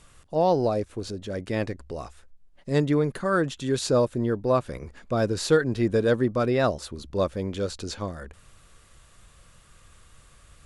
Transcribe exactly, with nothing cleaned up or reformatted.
All life was a gigantic bluff, and you encouraged yourself in your bluffing by the certainty that everybody else was bluffing just as hard.